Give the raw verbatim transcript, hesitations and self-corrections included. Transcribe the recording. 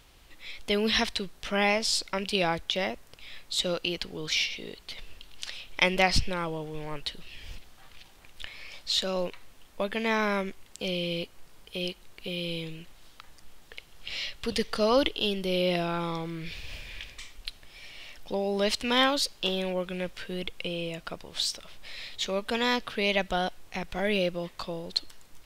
Then we have to press on the object so it will shoot, and that's not what we want to. So we're gonna uh, uh, um, put the code in the um, global left mouse, and we're gonna put a, a couple of stuff. So we're gonna create a, a variable called